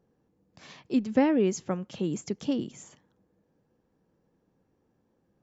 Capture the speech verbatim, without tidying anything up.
It varies from case to case.